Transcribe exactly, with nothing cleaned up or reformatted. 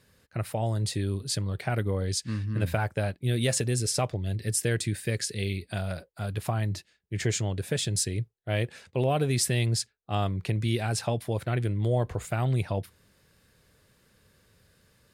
kind of fall into similar categories. Mm-hmm. And the fact that, you know, yes, it is a supplement. It's there to fix a, uh, a defined nutritional deficiency, right? But a lot of these things um, can be as helpful, if not even more profoundly helpful